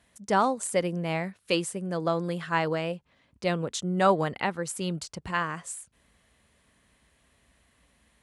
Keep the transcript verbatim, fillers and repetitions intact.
dull sitting there, facing the lonely highway, down which no one ever seemed to pass.